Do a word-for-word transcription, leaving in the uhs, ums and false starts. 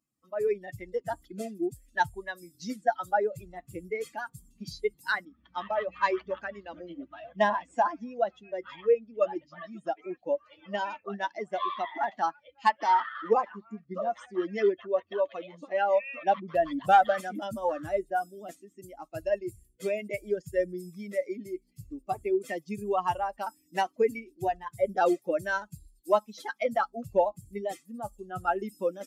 ambayo inatendeka kimungu na kuna miujiza ambayo inatendeka kishetani ambayo haitokani na Mungu. Na saa hii wachungaji wengi wamejiingiza huko, na unaweza ukapata hata watu tu binafsi wenyewe tu wakiwa kwa nyumba yao, labda ni baba na mama, wanaweza amua sisi ni afadhali tuende hiyo sehemu nyingine ili tupate utajiri wa haraka, na kweli wanaenda huko, na wakishaenda huko ni lazima kuna malipo. Na